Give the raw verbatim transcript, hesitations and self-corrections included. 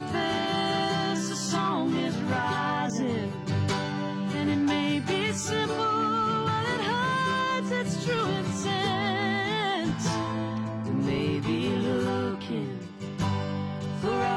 This the song is rising, and it may be simple, but it hides its true intent. We may be looking